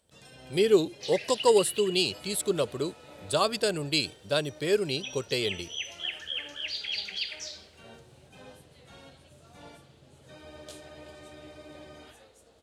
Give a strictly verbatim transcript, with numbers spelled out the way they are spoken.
మీరు ఒక్కొక్క వస్తువుని తీసుకున్నప్పుడు జాబితా నుండి దాని పేరుని కొట్టేయండి.